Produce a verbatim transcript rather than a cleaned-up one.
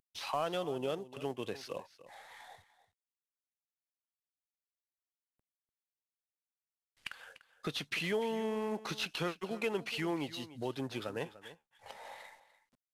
사 년, 오 년 그 정도 됐어. 그치, 비용, 그치, 결국에는 비용이지, 뭐든지 간에.